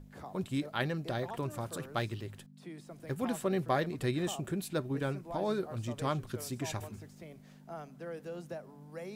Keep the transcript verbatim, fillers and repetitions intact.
und je einem Diaclone-Fahrzeug beigelegt. Er wurde von den beiden italienischen Künstlerbrüdern Paul und Gitan Prizzi geschaffen.